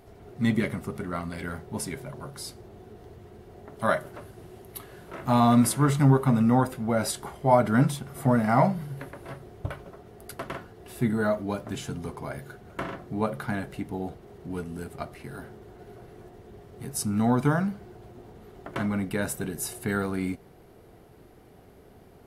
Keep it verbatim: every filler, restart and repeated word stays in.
Maybe I can flip it around later. We'll see if that works. All right. Um, so we're just going to work on the northwest quadrant for now. Figure out what this should look like. What kind of people would live up here. It's northern. I'm going to guess that it's fairly